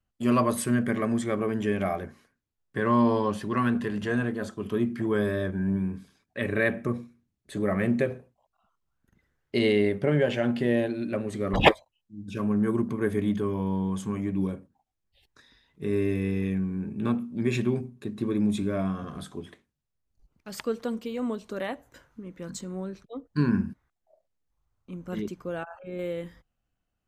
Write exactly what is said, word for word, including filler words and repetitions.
Io ho la passione per la musica proprio in generale, però sicuramente il genere che ascolto di più è, mm, è il rap, sicuramente, e, però mi piace anche la musica rock. Diciamo, il mio gruppo preferito sono gli U due. E, mm, no- invece tu, che tipo di musica ascolti? Ascolto anche io molto rap, mi piace molto, Mm. in E- particolare.